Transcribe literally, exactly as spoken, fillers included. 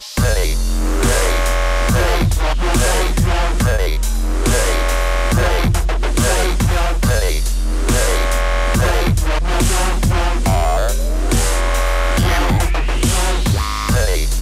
Hey, hey, hey, hey, hey, hey, hey, hey, hey, hey, hey, R, U, hey,